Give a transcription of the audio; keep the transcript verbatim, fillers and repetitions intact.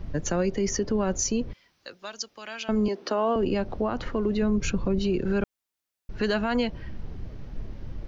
całej tej sytuacji. Bardzo poraża mnie to, jak łatwo ludziom przychodzi wydawanie